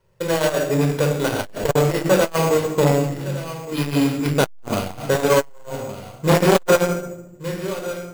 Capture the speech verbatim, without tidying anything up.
na dinagtas lahat. So, isa lang ang gusto kong isama. Pero, medyo